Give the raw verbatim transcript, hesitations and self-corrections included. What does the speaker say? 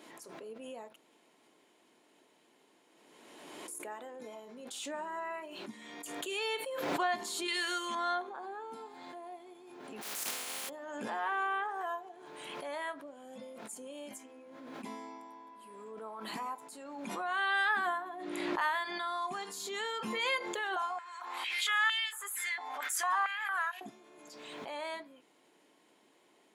So baby, I just gotta let me try to give you what you want. You gotta love and what it did to you. You don't have to run. I know what you've been through. Just a simple touch and it